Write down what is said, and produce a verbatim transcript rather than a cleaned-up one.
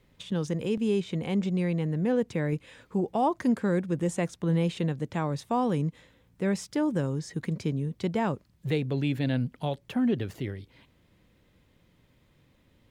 professionals in aviation, engineering, and the military who all concurred with this explanation of the towers falling, there are still those who continue to doubt. They believe in an alternative theory.